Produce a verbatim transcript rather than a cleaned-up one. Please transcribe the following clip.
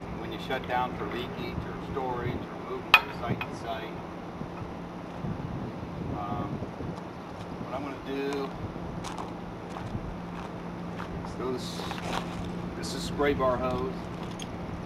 When you shut down for leakage or storage or moving from site to site, um, what I'm going to do is those, this is spray bar hose.